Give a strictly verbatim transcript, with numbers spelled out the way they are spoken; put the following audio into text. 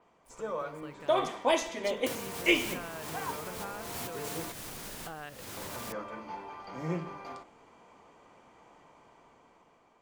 Still, I mean, like, don't uh, question it. It's easy. Uh,